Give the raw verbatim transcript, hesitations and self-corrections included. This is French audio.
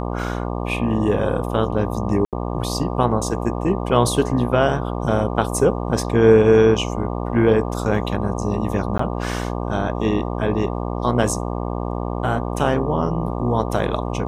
puis euh, faire de la vidéo aussi pendant cet été, puis ensuite l'hiver euh, partir parce que je veux plus être un Canadien hivernal euh, et aller en Asie, à Taïwan ou en Thaïlande, je